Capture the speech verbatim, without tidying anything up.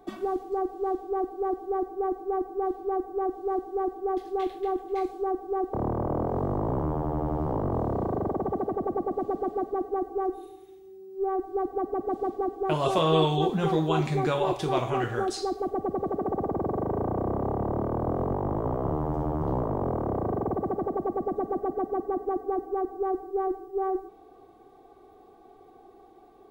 L F O number one can go up to about one hundred hertz.